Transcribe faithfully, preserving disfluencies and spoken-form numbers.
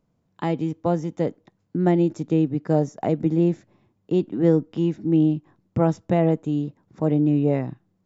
I deposited money today because I believe it will give me prosperity for the New Year